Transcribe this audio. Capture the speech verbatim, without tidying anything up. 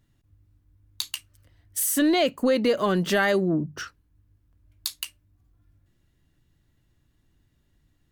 Snake wey dey on dry wood.